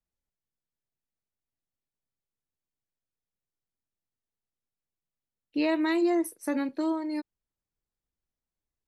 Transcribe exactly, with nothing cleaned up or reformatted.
Guía Maya, San Antonio.